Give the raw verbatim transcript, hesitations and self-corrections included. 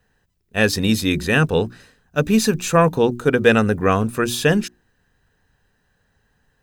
As an easy example, a piece of charcoal could have been on the ground for centuries.